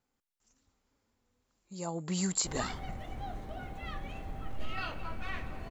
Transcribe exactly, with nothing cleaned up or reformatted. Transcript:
я убью тебя